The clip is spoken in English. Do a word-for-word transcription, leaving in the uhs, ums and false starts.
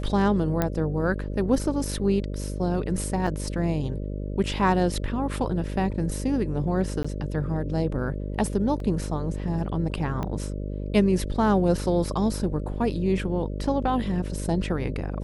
plowmen were at their work, they whistled a sweet, slow, and sad strain, which had as powerful an effect in soothing the horses at their hard labor as the milking songs had on the cows. And these plow whistles also were quite usual till about half a century ago.